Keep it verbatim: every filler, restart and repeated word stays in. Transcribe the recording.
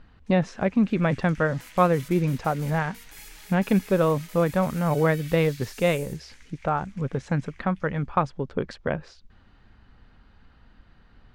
Yes, I can keep my temper. Father's beating taught me that. And I can fiddle, though I don't know where the Bay of Biscay is, he thought, with a sense of comfort impossible to express.